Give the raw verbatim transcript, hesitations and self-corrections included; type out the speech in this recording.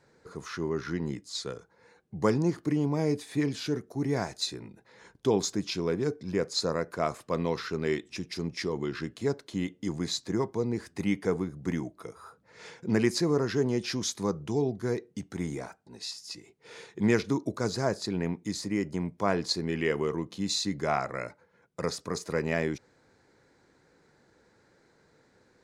ехавшего жениться. Больных принимает фельдшер Курятин, толстый человек лет сорока в поношенной чечунчевой жакетке и в истрепанных триковых брюках. На лице выражение чувства долга и приятности. Между указательным и средним пальцами левой руки сигара, распространяющая